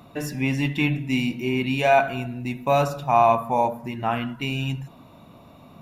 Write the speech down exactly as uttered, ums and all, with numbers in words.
Settlers visited the area in the first half of the nineteenth century.